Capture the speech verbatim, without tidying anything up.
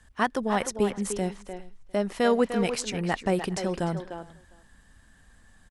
Add the whites beaten stiff, then fill with the mixture and let bake until done.